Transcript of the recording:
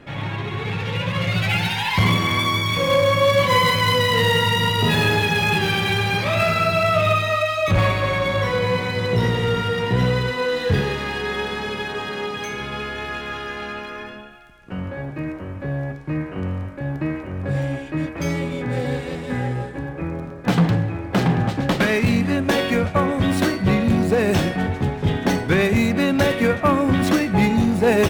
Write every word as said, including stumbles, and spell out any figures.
Baby, make your own sweet music.